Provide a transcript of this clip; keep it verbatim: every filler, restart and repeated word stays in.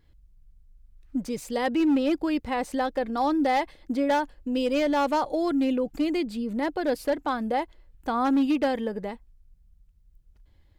जिसलै बी में कोई फैसला करना होंदा ऐ जेह्ड़ा मेरे अलावा होरनें लोकें दे जीवनै पर असर पांदा ऐ तां मिगी डर लगदा ऐ।